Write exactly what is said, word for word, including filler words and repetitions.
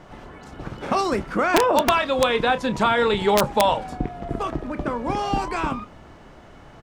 Holy crap! Oh, by the way, that's entirely your fault. Fucked with the wrong um.